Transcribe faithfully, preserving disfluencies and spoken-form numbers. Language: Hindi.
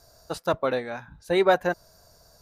सस्ता पड़ेगा। सही बात है।